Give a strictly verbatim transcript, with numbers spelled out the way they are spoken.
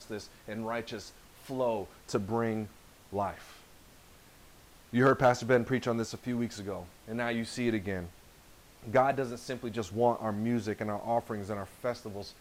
justice and righteous flow to bring life. You heard Pastor Ben preach on this a few weeks ago, and now you see it again. God doesn't simply just want our music and our offerings and our festivals